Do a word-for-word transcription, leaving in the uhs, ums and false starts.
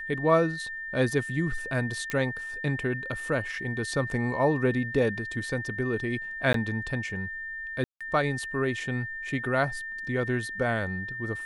It was as if youth and strength entered afresh into something already dead to sensibility and intention. As if by inspiration she grasped the other's band with a